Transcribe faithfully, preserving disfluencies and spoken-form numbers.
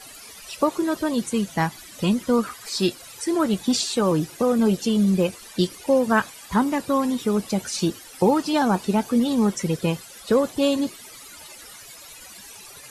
帰国の途に就いた遣唐副使、津森吉祥一党の一員で、一行が丹羅島に漂着し、王子屋は気楽人を連れて、朝廷に